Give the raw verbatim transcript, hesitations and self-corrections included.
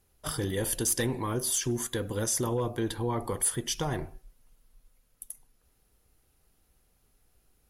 Das Backrelief des Denkmals schuf der Breslauer Bildhauer Gottfried Stein.